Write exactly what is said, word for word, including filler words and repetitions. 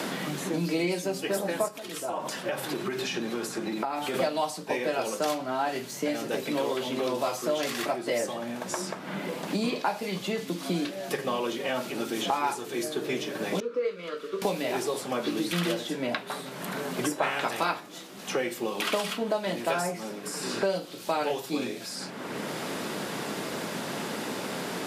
inglesas pelo fato de dados. Acho que a nossa cooperação na área de ciência, tecnologia e inovação é estratégica. E acredito que a, o incremento do comércio e dos investimentos de parte a parte são fundamentais tanto para que